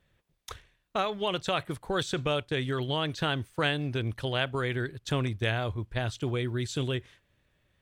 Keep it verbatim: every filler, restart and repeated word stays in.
I want to talk, of course, about uh, your longtime friend and collaborator, Tony Dow, who passed away recently.